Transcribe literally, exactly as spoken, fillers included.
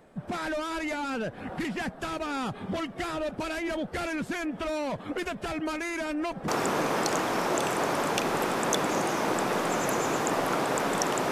Palo Arias, que ya estaba volcado para ir a buscar el centro, y de tal manera no...